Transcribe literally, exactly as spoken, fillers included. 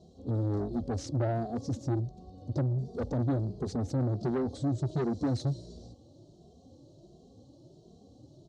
eh, y pues va a existir tam- también, pues en este momento yo sugiero y pienso